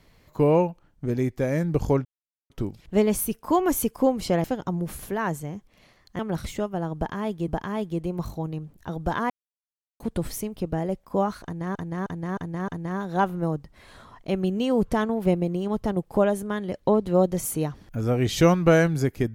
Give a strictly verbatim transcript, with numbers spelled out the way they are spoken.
קור ולהיטען בכל טוב. ולסיכום הסיכום של הספר המופלא הזה, אני גם לחשוב על ארבעה היגדים אחרונים. ארבעה אנחנו תופסים כבעלי כוח ענה, ענה, ענה, ענה, ענה רב מאוד. הם הניעו אותנו והם מניעים אותנו כל הזמן לעוד ועוד עשייה. אז הראשון בהם זה כדי